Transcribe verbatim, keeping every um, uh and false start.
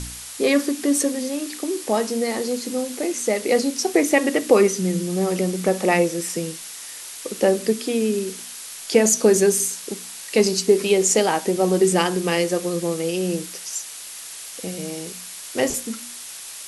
E aí eu fico pensando, gente, como pode, né? A gente não percebe. A gente só percebe depois mesmo, né? Olhando pra trás, assim. O tanto que, que as coisas que a gente devia, sei lá, ter valorizado mais em alguns momentos. É, mas